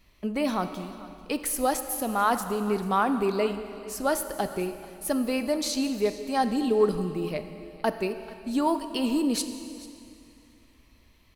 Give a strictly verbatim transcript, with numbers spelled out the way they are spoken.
ਮੰਨਦੇ ਹਾਂ ਕਿ ਇੱਕ ਸਵਸਥ ਸਮਾਜ ਦੇ ਨਿਰਮਾਣ ਦੇ ਲਈ ਸਵਸਥ ਅਤੇ ਸੰਵੇਦਨਸ਼ੀਲ ਵਿਅਕਤੀਆਂ ਦੀ ਲੋੜ ਹੁੰਦੀ ਹੈ ਅਤੇ ਯੋਗ ਇਹੀ ਨਿਸ਼ਚਿਤ